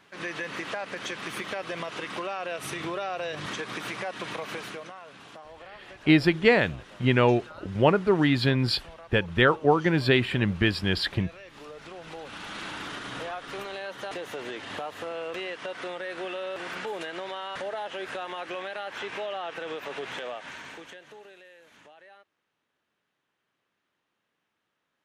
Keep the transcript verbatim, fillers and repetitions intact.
de identitate, certificat de matriculare, asigurare, certificatul profesional. Is again, you know, one of the reasons that their organization and business can.